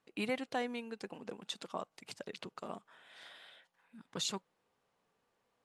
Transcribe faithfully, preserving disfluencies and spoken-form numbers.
入れるタイミングとかもでもちょっと変わってきたりとか、やっぱ食